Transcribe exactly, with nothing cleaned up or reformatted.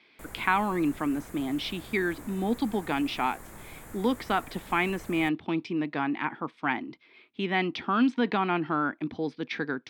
Cowering from this man, she hears multiple gunshots, looks up to find this man pointing the gun at her friend. He then turns the gun on her and pulls the trigger